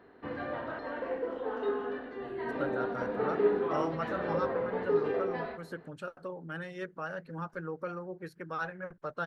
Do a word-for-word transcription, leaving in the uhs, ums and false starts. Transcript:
बन जाता है थोड़ा। और मतलब वहाँ पे मैंने जब लोकल लोगों से पूछा तो मैंने ये पाया कि वहाँ पे लोकल लोगों को इसके बारे में पता